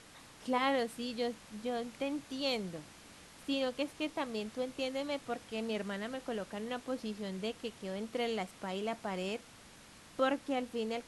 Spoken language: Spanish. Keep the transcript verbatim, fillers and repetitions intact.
Claro, sí, yo, yo te entiendo. Sino que es que también tú entiéndeme porque mi hermana me coloca en una posición de que quedo entre la espada y la pared, porque al fin y al